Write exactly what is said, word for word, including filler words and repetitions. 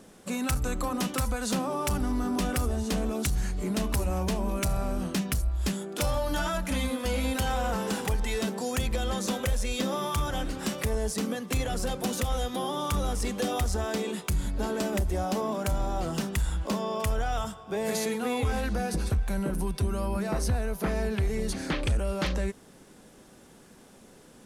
Imaginarte con otra persona, me muero de celos y no colabora. Toda una criminal, por ti descubrí que los hombres sí lloran, que decir mentiras se puso de moda. Si te vas a ir, dale, vete ahora, ahora, baby. Y si no vuelves, sé que en el futuro voy a ser feliz. Quiero darte